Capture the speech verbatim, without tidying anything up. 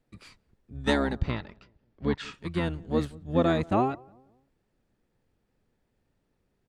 they're in a panic, which, again, was what I thought.